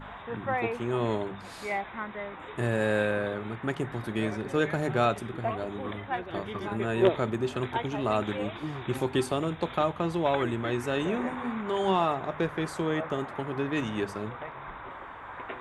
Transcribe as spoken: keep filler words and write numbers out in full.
Um pouquinho... É... Como é que é em português? Sobrecarregado, sobrecarregado. Tava fazendo, aí eu acabei deixando um pouco de lado ali. E foquei só no tocar o casual ali, mas aí eu não aperfeiçoei tanto quanto eu deveria, sabe?